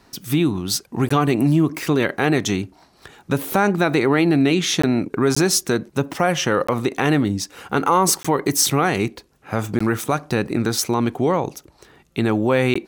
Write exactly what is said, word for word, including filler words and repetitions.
views regarding nuclear energy, the fact that the Iranian nation resisted the pressure of the enemies and asked for its right have been reflected in the Islamic world in a way